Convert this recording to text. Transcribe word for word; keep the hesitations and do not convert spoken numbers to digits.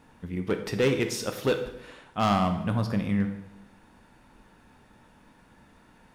interview. But today it's a flip. Um, no one's going to interview